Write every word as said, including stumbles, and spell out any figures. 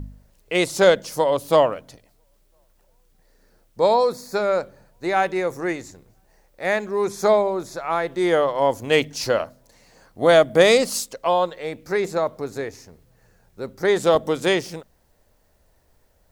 a search for authority. Both uh, the idea of reason and Rousseau's idea of nature were based on a presupposition, the presupposition